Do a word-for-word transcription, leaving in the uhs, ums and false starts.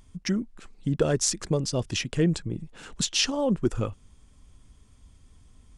Duke, he died six months after she came to me, was charmed with her.